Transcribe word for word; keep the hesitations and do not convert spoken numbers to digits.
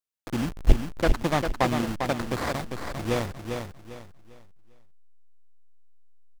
quatre-vingt-trois mille quatre cents.